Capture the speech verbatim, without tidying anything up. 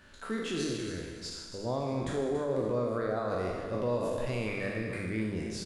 Creatures in dreams, belonging to a world above reality, above pain and inconvenience.